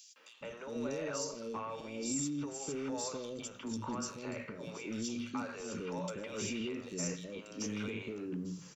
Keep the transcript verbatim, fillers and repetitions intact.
And nowhere else are we so forced into contact with each other for a duration as in the train.